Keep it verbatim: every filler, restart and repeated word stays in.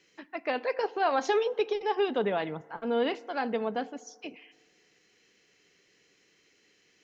だからタコスはまあ庶民的なフードではあります。あの、レストランでも出すし、